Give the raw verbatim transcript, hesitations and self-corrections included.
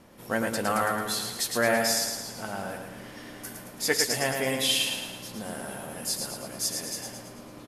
Remington Arms, Express, uh, six and a half inch, no, that's not what it says.